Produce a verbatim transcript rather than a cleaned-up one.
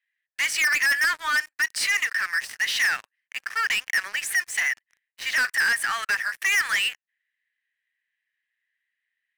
This year we got not one, but two newcomers to the show, including Emily Simpson. She talked to us all about her family.